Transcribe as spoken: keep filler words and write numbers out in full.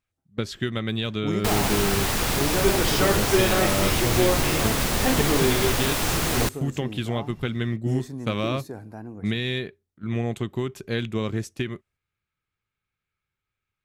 Parce que ma manière de... Oui. de, de... Je m'en fous, tant qu'ils ont à peu près le même goût, ça va. Mais mon entrecôte, elle, doit rester